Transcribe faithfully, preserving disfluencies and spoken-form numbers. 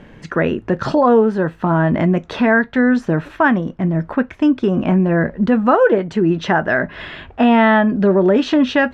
It's great. The clothes are fun, and the characters, they're funny, and they're quick thinking, and they're devoted to each other. And the relationships